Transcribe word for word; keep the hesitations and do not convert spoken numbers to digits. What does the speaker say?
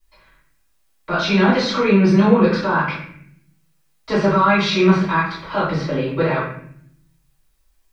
But she neither screams nor looks back. To survive, she must act purposefully, without